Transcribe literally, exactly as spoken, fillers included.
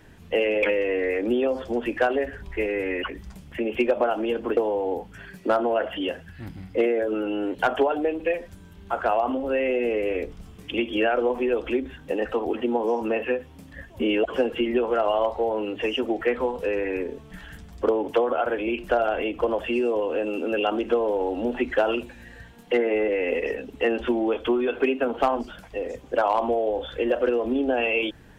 eh, míos musicales que significa para mí el proyecto Nano García. Uh-huh. eh, actualmente acabamos de liquidar dos videoclips en estos últimos dos meses y dos sencillos grabados con Sergio Cuquejo, eh, productor, arreglista y conocido en, en el ámbito musical. Eh, en su estudio Spirit and Sound eh, grabamos Ella Predomina y